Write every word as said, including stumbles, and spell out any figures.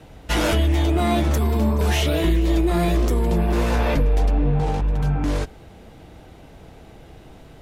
陪你耐读，谁你耐读。